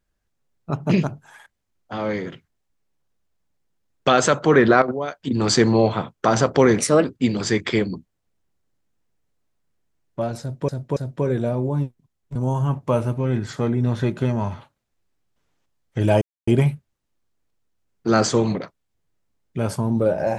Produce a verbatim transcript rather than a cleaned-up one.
A ver, pasa por el agua y no se moja, pasa por el sol y no se quema. Pasa por, pasa pasa por el agua y se moja, pasa por el sol y no se quema. El aire, La sombra. la sombra.